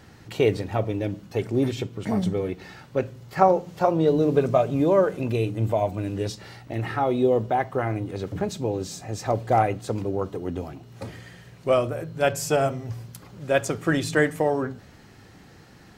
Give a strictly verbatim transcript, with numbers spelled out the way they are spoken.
kids and helping them take leadership responsibility. But tell tell me a little bit about your engaged involvement in this and how your background as a principal is, has helped guide some of the work that we're doing. Well, that, that's um, that's a pretty straightforward